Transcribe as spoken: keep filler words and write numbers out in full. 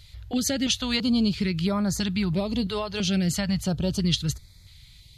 U sedištu Ujedinjenih regiona Srbije u Beogradu održana je sednica predsjedništva